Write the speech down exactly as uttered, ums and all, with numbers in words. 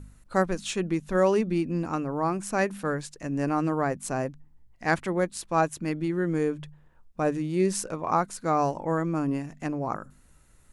Carpets should be thoroughly beaten on the wrong side first and then on the right side, after which spots may be removed by the use of ox gall or ammonia and water.